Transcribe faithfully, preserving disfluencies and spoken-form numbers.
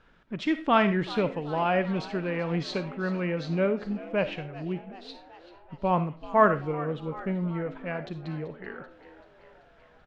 But you find yourself alive, Mister Dale, he said grimly, as no confession of weakness upon the part of those with whom you have had to deal here.